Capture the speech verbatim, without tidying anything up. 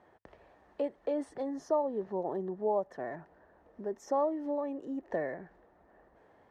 It is insoluble in water, but soluble in ether.